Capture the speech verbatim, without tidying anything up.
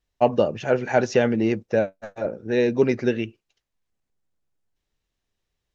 ابدا مش عارف الحارس يعمل ايه بتاع، جون يتلغي.